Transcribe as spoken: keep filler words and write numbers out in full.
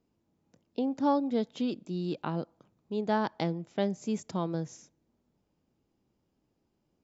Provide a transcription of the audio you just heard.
Eng Tow Jose D'Almeida and Francis Thomas